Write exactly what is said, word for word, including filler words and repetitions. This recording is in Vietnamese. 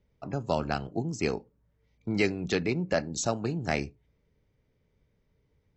đã vào làng uống rượu. Nhưng rồi đến tận sau mấy ngày,